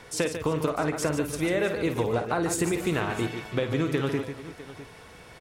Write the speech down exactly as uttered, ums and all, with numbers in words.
set contro Alexander Zverev e vola alle semifinali. Benvenuti a Noti...